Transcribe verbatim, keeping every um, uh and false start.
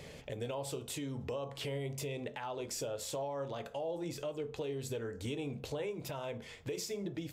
And then also too, Bub Carrington, Alex uh, Sarr, like all these other players that are getting playing time, they seem to be